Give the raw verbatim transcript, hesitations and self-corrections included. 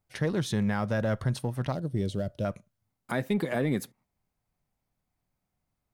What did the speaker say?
trailer soon now that uh, Principal Photography is wrapped up. I think I think it's